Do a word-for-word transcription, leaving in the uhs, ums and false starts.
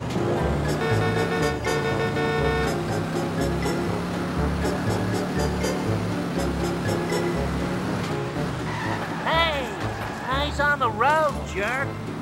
Hey, eyes on the road, jerk.